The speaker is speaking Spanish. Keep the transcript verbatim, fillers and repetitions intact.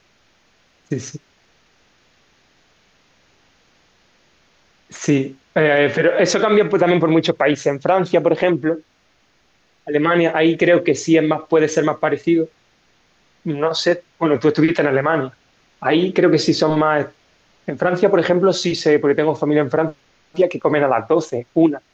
Sí, sí. Sí, eh, pero eso cambia pues, también por muchos países. En Francia, por ejemplo, Alemania, ahí creo que sí es más, puede ser más parecido. No sé, bueno, tú estuviste en Alemania. Ahí creo que sí son más. En Francia, por ejemplo, sí sé, porque tengo familia en Francia que comen a las doce una.